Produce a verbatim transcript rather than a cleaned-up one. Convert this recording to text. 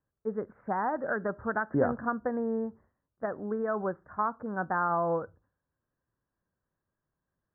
is it Shed or the production yeah. company that Leo was talking about?